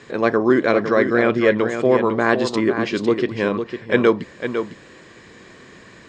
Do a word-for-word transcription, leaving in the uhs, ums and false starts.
and like a root out of dry ground. He had no form or majesty that we should look at him and no and no